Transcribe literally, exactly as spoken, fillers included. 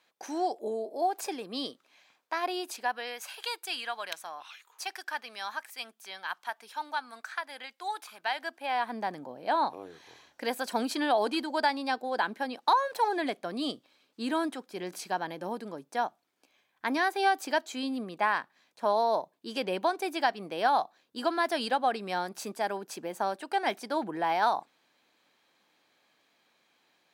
구오오칠님이 딸이 지갑을 세 개째 잃어버려서 아이고. 체크카드며 학생증, 아파트 현관문 카드를 또 재발급해야 한다는 거예요. 아이고. 그래서 정신을 어디 두고 다니냐고 남편이 엄청 혼을 냈더니 이런 쪽지를 지갑 안에 넣어둔 거 있죠. 안녕하세요. 지갑 주인입니다. 저 이게 네 번째 지갑인데요. 이것마저 잃어버리면 진짜로 집에서 쫓겨날지도 몰라요.